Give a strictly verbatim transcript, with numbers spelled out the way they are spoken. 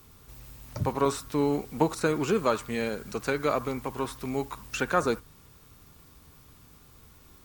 Po prostu Bóg chce używać mnie do tego, abym po prostu mógł przekazać